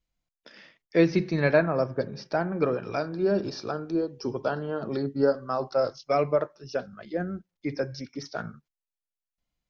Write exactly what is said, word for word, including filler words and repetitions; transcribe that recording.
És itinerant a l'Afganistan, Groenlàndia, Islàndia, Jordània, Líbia, Malta, Svalbard, Jan Mayen i Tadjikistan.